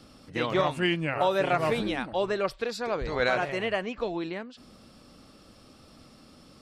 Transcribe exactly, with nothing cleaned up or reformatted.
de John, Rafinha, o de Rafinha, Rafinha, o de los tres a la vez, para tener a Nico Williams,